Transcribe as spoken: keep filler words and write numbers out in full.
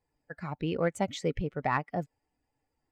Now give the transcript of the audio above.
copy, or it's actually a paperback of